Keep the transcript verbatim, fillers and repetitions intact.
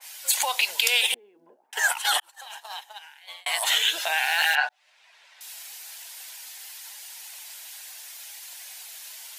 It's fucking game.